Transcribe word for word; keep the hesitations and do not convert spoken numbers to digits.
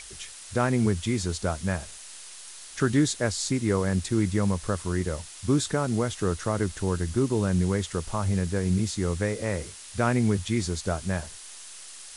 dining with jesus dot net. Traduce este sitio en tu idioma preferido, busca nuestro traductor de Google en nuestra página de inicio va, dining with jesus dot net.